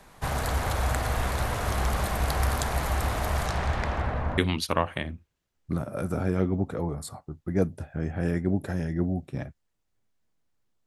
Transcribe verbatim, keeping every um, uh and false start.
فيهم بصراحة يعني. لا ده هيعجبوك قوي يا صاحبي، بجد هي... هيعجبوك هيعجبوك يعني.